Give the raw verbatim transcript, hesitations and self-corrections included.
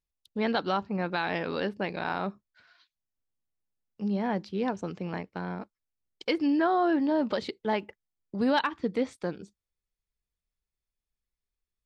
We end up laughing about it, but it's like, wow. Yeah, do you have something like that? It's no, no, but she, like we were at a distance.